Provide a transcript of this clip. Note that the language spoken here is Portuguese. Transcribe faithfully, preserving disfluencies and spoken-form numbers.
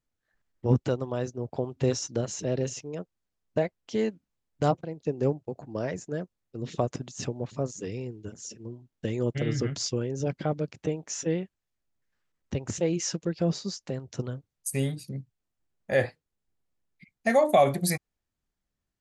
Voltando mais no contexto da série, assim, até que dá para entender um pouco mais, né? Pelo fato de ser uma fazenda, se não tem outras Uhum. opções, acaba que tem que ser, tem que ser isso porque é o sustento, né? Sim, sim. É. É igual eu falo, tipo assim.